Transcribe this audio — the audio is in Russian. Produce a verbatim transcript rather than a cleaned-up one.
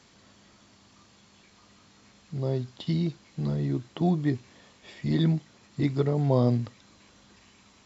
найти на ютубе фильм игроман